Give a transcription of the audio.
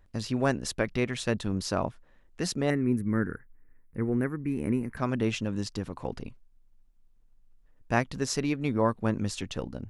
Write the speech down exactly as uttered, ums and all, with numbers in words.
As he went, the spectator said to himself, "This man means murder. There will never be any accommodation of this difficulty." Back to the city of New York went Mister Tilden.